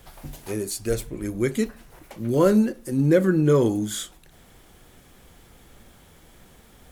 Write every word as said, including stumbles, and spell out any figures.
and it's desperately wicked. One never knows